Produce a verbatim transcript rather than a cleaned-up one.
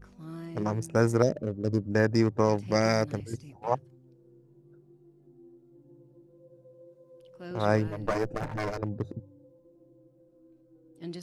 القميص climb الازرق بلادي بلادي، and وتقف take a بقى nice تمارين deep الصباح. breath. Close your ايمن بقى eyes يطلع احنا بقى ننبسط. and just